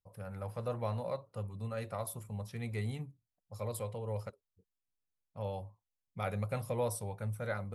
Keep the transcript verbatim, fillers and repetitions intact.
يعني لو خد اربع نقط طب بدون اي تعثر في الماتشين الجايين، فخلاص يعتبر هو خد. اه، بعد ما كان خلاص هو كان فارق عن